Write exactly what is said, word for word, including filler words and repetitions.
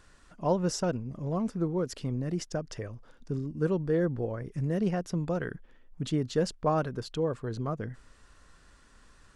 All of a sudden, along through the woods came Nettie Stubtail, the little bear boy, and Nettie had some butter, which he had just bought at the store for his mother.